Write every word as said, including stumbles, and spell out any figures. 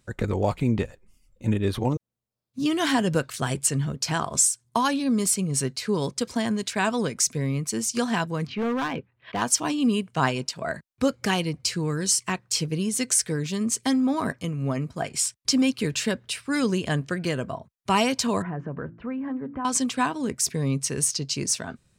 Arc of the Walking Dead, and it is one of the... You know how to book flights and hotels. All you're missing is a tool to plan the travel experiences you'll have once you arrive. That's why you need Viator. Book guided tours, activities, excursions, and more in one place to make your trip truly unforgettable. Viator has over three hundred thousand travel experiences to choose from.